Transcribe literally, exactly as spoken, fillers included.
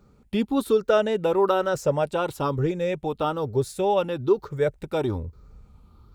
ટીપુ સુલતાને દરોડાના સમાચાર સાંભળીને પોતાનો ગુસ્સો અને દુઃખ વ્યક્ત કર્યું.